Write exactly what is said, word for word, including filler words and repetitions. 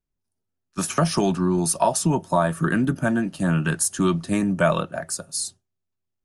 The threshold rules also apply for independent candidates to obtain ballot access.